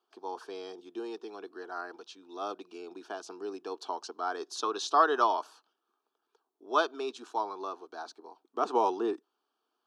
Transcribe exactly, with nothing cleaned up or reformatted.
basketball fan. You're doing your thing on the gridiron, but you love the game. We've had some really dope talks about it. So to start it off, what made you fall in love with basketball? Basketball lit.